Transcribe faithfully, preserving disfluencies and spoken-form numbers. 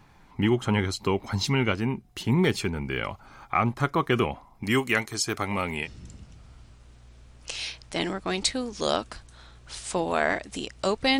미국 전역에서도 관심을 가진 빅매치였는데요. 안타깝게도 뉴욕 양키스의 방망이. Then we're going to look for the open